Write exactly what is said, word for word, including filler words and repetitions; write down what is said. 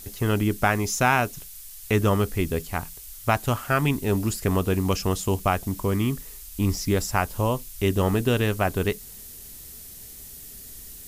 کناری بنی صدر ادامه پیدا کرد و تا همین امروز که ما داریم با شما صحبت میکنیم این سیاست ها ادامه داره و داره